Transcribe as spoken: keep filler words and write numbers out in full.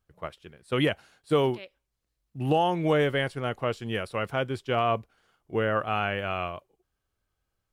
the question is. So yeah, so okay. long way of answering that question. Yeah, so I've had this job where I uh,